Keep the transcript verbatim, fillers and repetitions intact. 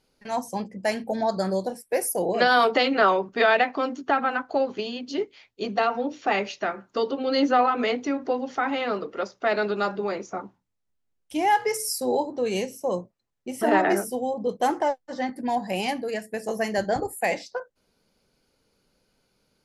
noção de que está incomodando outras pessoas. Não, tem não. O pior é quando tu tava na Covid e davam festa. Todo mundo em isolamento e o povo farreando, prosperando na doença. Que absurdo isso! Isso é um É. absurdo. Tanta gente morrendo e as pessoas ainda dando festa.